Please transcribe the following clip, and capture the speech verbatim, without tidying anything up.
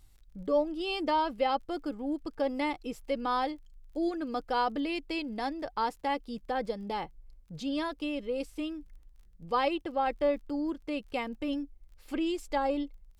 डोंगियें दा व्यापक रूप कन्नै इस्तेमाल हून मकाबले ते नंद आस्तै कीता जंदा ऐ, जि'यां के रेसिंग, वाइटवाटर टूर ते कैम्पिंग, फ्रीस्टाइल